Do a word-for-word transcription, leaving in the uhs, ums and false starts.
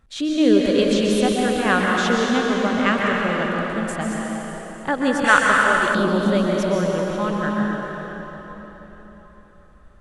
She knew that if she set her down, she would never run after her like the princess, at least not before the evil thing was going upon her.